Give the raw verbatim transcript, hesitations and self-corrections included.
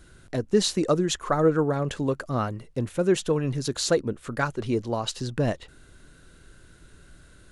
At this the others crowded around to look on, and Featherstone in his excitement forgot that he had lost his bet.